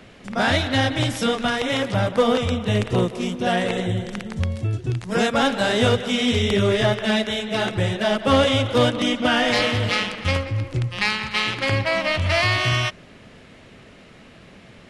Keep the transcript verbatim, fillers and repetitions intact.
Maina miso maeba boinde kokitae Vremana yoki oyanga ninga bena boi kondi mae